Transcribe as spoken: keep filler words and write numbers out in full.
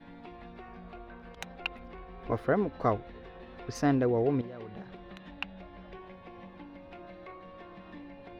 Wɔfrɛ me Kwaw osiane dɛ wɔwɔ me yɛ wo da.